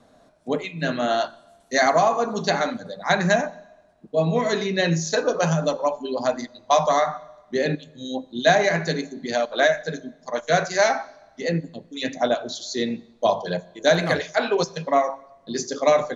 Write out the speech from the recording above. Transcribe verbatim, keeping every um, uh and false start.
وإنما إعراضا متعمدا عنها ومعلنا سبب هذا الرفض وهذه المقاطعة بأنه لا يعترف بها ولا يعترف بمخرجاتها لأنها بنيت على أسس باطلة. لذلك الحل واستقرار الاستقرار في